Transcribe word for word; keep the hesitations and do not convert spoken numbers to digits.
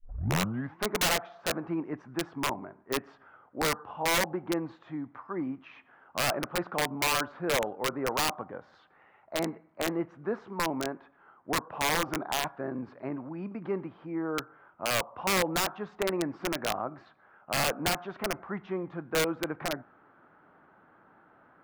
When you think about Acts seventeen, it's this moment. It's where Paul begins to preach uh, in a place called Mars Hill, or the Areopagus. And, and it's this moment where Paul is in Athens, and we begin to hear uh, Paul not just standing in synagogues, uh, not just kind of preaching to those that have kind of